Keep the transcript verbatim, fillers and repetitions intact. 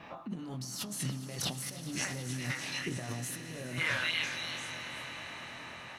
Mon ambition, c'est de mettre en scène une maladie et d'avancer. Euh...